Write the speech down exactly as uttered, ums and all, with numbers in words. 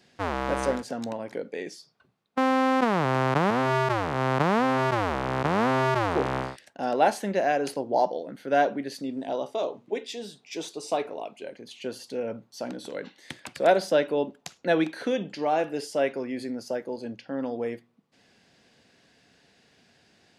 That's starting to sound more like a bass. Cool. Uh, last thing to add is the wobble, and for that we just need an L F O, which is just a cycle object. It's just a sinusoid. So add a cycle. Now we could drive this cycle using the cycle's internal wave.